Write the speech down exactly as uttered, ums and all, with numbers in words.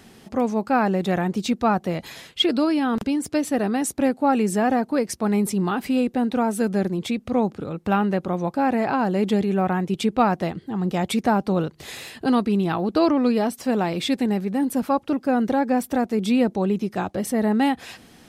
provoca alegeri anticipate și doi a împins P S R M spre coalizarea cu exponenții mafiei pentru a zădărnici propriul plan de provocare a alegerilor anticipate. Am încheiat citatul. În opinia autorului, astfel a ieșit în evidență faptul că întreaga strategie politică a P S R M